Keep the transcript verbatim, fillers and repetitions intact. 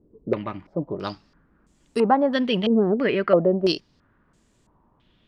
đồng bằng sông Cửu Long. Ủy ban Nhân dân tỉnh Thanh Hóa vừa yêu cầu đơn vị